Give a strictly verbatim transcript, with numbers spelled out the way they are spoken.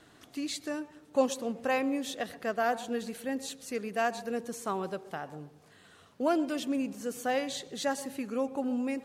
Desportista, constam prémios arrecadados nas diferentes especialidades da natação adaptada. O ano de dois mil e dezasseis já se afigurou como um momento